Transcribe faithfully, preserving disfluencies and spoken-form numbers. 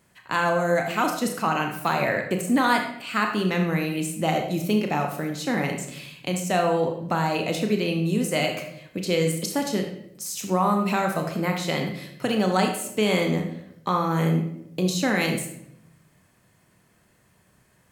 Our house just caught on fire. It's not happy memories that you think about for insurance. And so by attributing music, which is such a strong, powerful connection, putting a light spin on insurance